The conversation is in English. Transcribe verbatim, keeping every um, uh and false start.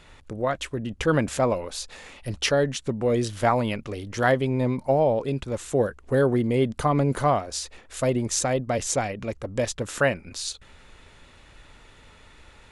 The watch were determined fellows, and charged the boys valiantly, driving them all into the fort, where we made common cause, fighting side by side like the best of friends.